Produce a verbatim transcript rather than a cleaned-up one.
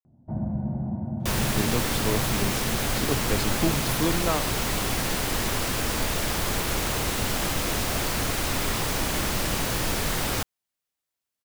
Det uppstår och finns så upplevs som hotfulla.